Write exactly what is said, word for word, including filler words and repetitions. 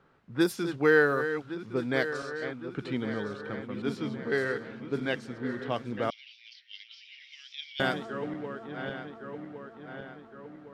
This is where the next Patina Millers come from. This is where the nexus we were talking about.